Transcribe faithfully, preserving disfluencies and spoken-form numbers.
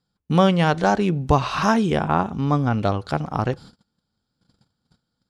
menyadari bahaya mengandalkan Arep